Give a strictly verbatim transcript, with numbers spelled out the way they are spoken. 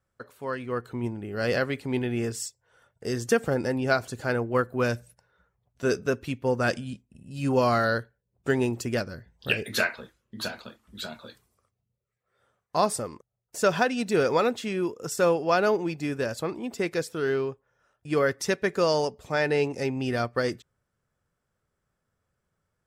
work for your community, right? Every community is is different, and you have to kind of work with the the people that y- you are bringing together, right? Yeah, exactly, exactly, exactly. Awesome. So how do you do it? Why don't you? So why don't we do this? Why don't you take us through your typical planning a meetup, right?